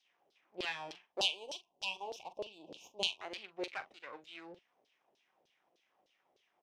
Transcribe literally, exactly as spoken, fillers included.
Yeah, like you know Thanos after he snap and then he wake up to the view.